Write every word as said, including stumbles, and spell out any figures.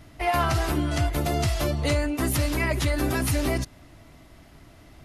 Endi senga kelmasin